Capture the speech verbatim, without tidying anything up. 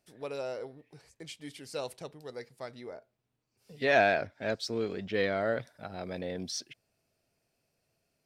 what uh, introduce yourself. Tell people where they can find you at. Yeah, absolutely, J R. Uh, my name's